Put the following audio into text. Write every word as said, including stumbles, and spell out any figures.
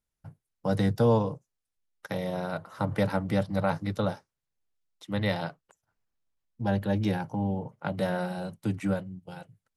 Waktu itu kayak hampir-hampir nyerah gitu lah. Cuman ya balik lagi ya, aku ada tujuan buat